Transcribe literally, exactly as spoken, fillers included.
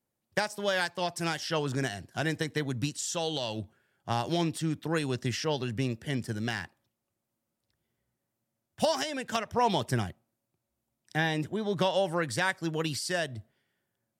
That's the way I thought tonight's show was going to end. I didn't think they would beat Solo uh, one, two, three with his shoulders being pinned to the mat. Paul Heyman cut a promo tonight, and we will go over exactly what he said